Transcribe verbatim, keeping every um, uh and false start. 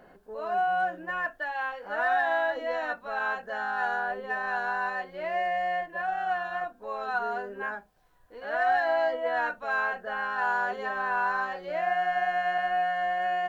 Poznata padая лена, поздно падая лена.